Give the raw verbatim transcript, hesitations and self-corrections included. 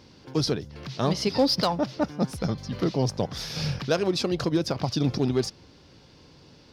au soleil. Hein, mais c'est constant. C'est un petit peu constant. La révolution microbiote, c'est reparti donc pour une nouvelle